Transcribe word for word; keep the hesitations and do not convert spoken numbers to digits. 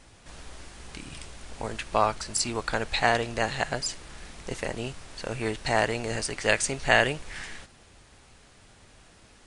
the orange box and see what kind of padding that has, if any. So here's padding. It has the exact same padding.